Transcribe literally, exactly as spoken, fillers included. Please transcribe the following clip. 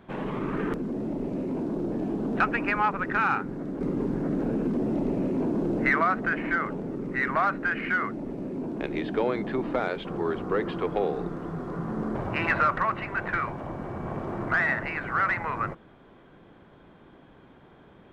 Something came off of the car. He lost his chute. He lost his chute. And he's going too fast for his brakes to hold. He's approaching the tube. Man, he's really moving.